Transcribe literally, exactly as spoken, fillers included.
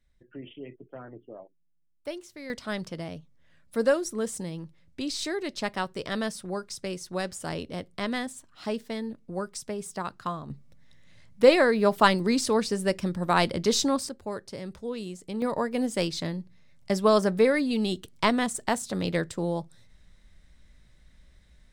Appreciate the time as well. Thanks for your time today. For those listening, be sure to check out the M S Workspace website at m s dash workspace dot com. There, you'll find resources that can provide additional support to employees in your organization, as well as a very unique M S Estimator tool